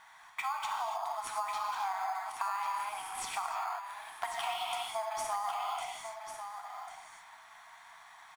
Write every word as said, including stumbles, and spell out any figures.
George Holt was watching her for five innings strong, but Kate never saw it.